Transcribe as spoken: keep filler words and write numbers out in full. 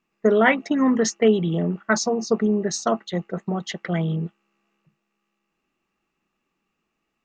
The lighting on the stadium has also been the subject of much acclaim.